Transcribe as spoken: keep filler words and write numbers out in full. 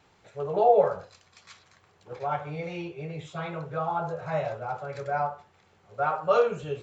for the Lord. Just like any any saint of God that has. I think about, about Moses.